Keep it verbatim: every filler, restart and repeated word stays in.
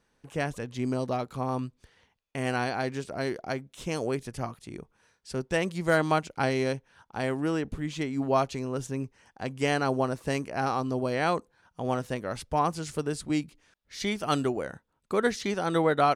podcast at gmail dot com. And I, I just, I, I can't wait to talk to you. So thank you very much. I uh, I really appreciate you watching and listening. Again, I want to thank, uh, on the way out, I want to thank our sponsors for this week, Sheath Underwear. Go to sheath underwear dot